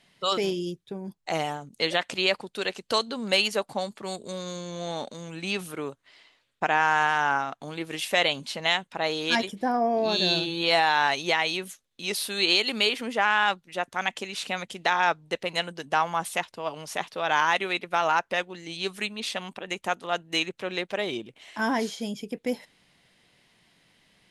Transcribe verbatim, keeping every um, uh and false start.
Perfeito. É, eu já criei a cultura que todo mês eu compro um, um livro para um livro diferente, né, para Ai, ele. que da hora. E, ah, e aí isso ele mesmo já já tá naquele esquema que dá, dependendo do- dá uma certo, um certo horário, ele vai lá, pega o livro e me chama para deitar do lado dele para eu ler para ele. Ai, gente, que perfeito.